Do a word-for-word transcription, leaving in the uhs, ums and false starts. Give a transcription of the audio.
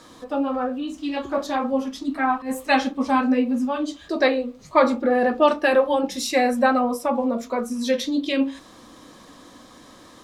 To na Malwińskiej na przykład trzeba było rzecznika straży pożarnej wydzwonić. Tutaj wchodzi reporter, łączy się z daną osobą, na przykład z rzecznikiem.